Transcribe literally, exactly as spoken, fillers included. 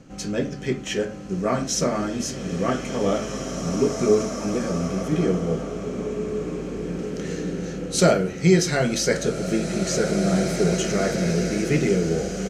to make the picture the right size, the right colour, and look good on your L E D video wall. So here's how you set up a V P seven ninety-four to drive an L E D video wall.